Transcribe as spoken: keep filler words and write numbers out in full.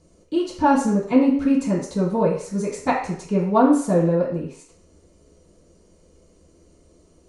Each person with any pretense to a voice was expected to give one solo at least.